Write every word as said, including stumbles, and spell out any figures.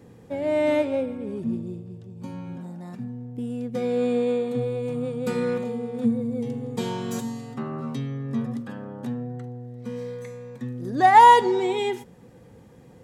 and I'll be there. Let me